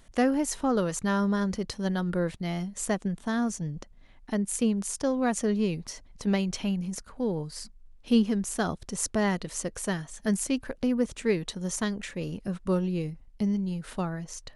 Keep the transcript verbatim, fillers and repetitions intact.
Though his followers now amounted to the number of near seven thousand, and seemed still resolute to maintain his cause, he himself despaired of success and secretly withdrew to the sanctuary of Beaulieu in the New Forest.